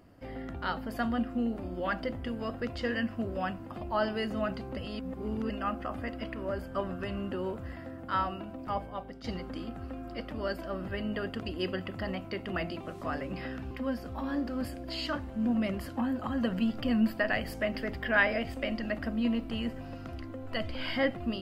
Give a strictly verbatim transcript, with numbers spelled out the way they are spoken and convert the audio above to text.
Uh, for someone who wanted to work with children, who want always wanted to be in non-profit, it was a window um, of opportunity. It was a window to be able to connect it to my deeper calling. It was all those short moments, all, all the weekends that I spent with Cry, I spent in the communities, that helped me